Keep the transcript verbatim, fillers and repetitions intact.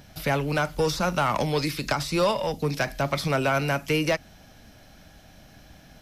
fer alguna cosa de, o modificació o contractar personal de neteja.